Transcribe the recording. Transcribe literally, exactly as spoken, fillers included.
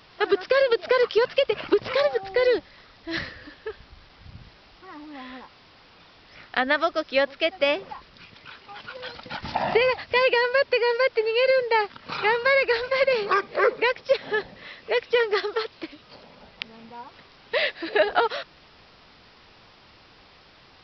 ぶつかるぶつかる、気をつけて、ぶつかるぶつかる。穴ぼこ気をつけて。で、かい頑張って頑張って逃げるんだ。頑張れ頑張れ。ガクちゃん、ガクちゃん頑張って。なんだ？